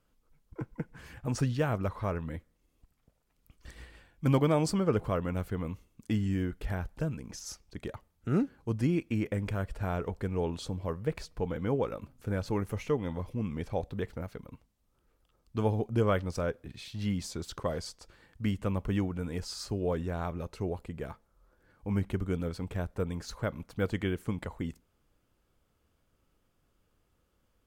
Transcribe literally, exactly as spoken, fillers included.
Han är så jävla charmig. Men någon annan som är väldigt charmig i den här filmen är ju Kat Dennings, tycker jag. Mm. Och det är en karaktär och en roll som har växt på mig med åren. För när jag såg den första gången var hon mitt hatobjekt med den här filmen. Det var, det var verkligen så här: Jesus Christ, bitarna på jorden är så jävla tråkiga. Och mycket på grund av som Kat Dennings skämt. Men jag tycker det funkar skit.